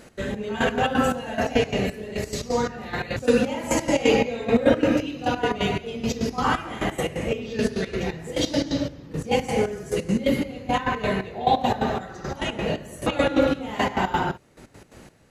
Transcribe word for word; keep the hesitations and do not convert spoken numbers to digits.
And the amount of notes that I've taken has been extraordinary. So yesterday, we are really deep diving into financing Asia's green transition, because yes, there is a significant gap there, and we all have a part to play in this. We are looking at uh,